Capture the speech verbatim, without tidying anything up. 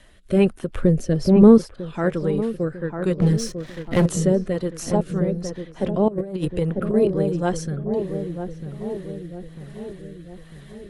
thanked the princess most heartily for her goodness, and said that its sufferings had already been greatly lessened.